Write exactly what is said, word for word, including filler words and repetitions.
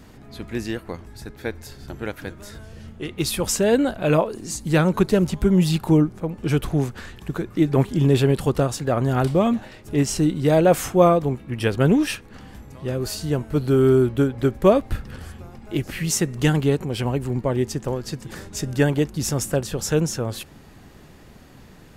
ce plaisir, quoi, cette fête, c'est un peu la fête. Et, et sur scène, alors il y a un côté un petit peu musical, je trouve. Et donc Il n'est jamais trop tard, c'est le dernier album, et c'est il y a à la fois donc du jazz manouche, il y a aussi un peu de, de, de pop, et puis cette guinguette. Moi, j'aimerais que vous me parliez de cette, cette, cette guinguette qui s'installe sur scène. C'est un